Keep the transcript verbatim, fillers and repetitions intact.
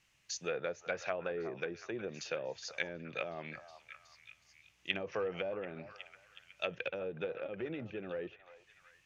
So that, that's that's how they, they see themselves. And um, you know, for a veteran of uh, the, of any generation,